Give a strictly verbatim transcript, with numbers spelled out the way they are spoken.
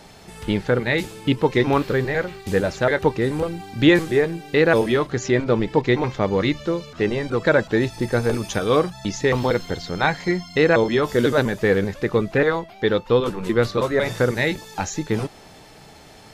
Infernape y Pokémon Trainer, de la saga Pokémon. Bien bien, era obvio que siendo mi Pokémon favorito, teniendo características de luchador, y sea un buen personaje, era obvio que lo iba a meter en este conteo, pero todo el universo odia a Infernape, así que no.